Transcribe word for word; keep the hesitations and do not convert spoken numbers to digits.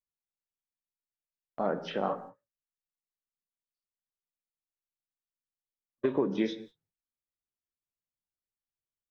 अच्छा। देखो जिस